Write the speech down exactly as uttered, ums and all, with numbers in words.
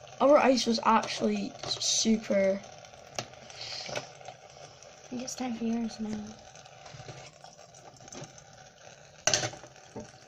Our ice was actually super. I think it's time for yours now.